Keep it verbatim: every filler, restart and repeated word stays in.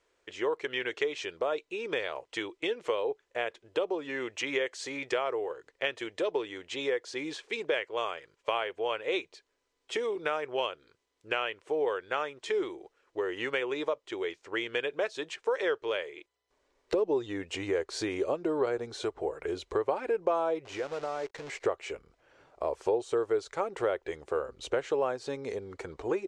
Your communication by email to info at W G X C dot org and to W G X C's feedback line five one eight, two nine one, nine four nine two, where you may leave up to a three-minute message for airplay. W G X C underwriting support is provided by Gemini Construction, a full-service contracting firm specializing in complete